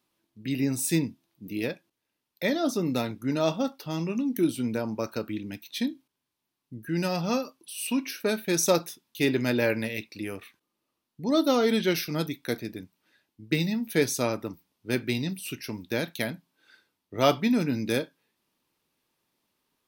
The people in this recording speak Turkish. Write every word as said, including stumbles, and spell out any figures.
bilinsin diye, en azından günaha Tanrı'nın gözünden bakabilmek için günaha suç ve fesat kelimelerini ekliyor. Burada ayrıca şuna dikkat edin. Benim fesadım ve benim suçum derken Rabbin önünde